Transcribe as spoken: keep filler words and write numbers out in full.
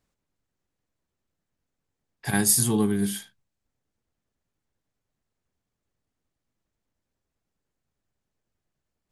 Telsiz olabilir.